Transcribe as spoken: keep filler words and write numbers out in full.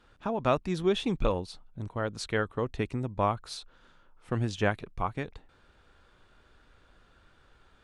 "How about these wishing pills?" inquired the Scarecrow, taking the box from his jacket pocket.